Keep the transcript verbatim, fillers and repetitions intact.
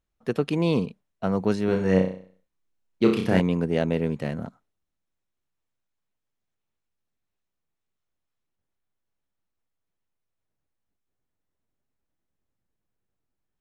って時に、あの、ご自分で良きタイミングで辞めるみたいな。